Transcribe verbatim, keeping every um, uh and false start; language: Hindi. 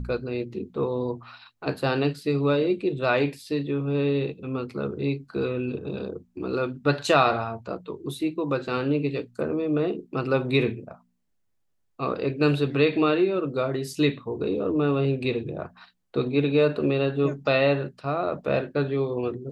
कर रही थी, तो अचानक से हुआ ये कि राइट से जो है मतलब एक अ, मतलब बच्चा आ रहा था, तो उसी को बचाने के चक्कर में मैं मतलब गिर गया, और एकदम से ब्रेक मारी और गाड़ी स्लिप हो गई और मैं वहीं गिर गया। तो गिर गया तो मेरा जो पैर था, पैर का जो मतलब